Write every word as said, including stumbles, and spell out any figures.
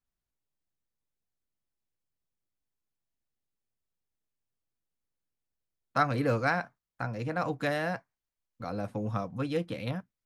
Tao nghĩ được á, tao nghĩ cái đó ok á, gọi là phù hợp với giới trẻ.